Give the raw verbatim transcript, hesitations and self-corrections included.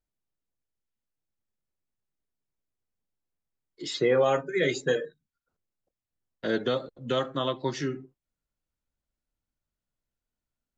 Şey vardır ya işte e, dö- dört nala koşu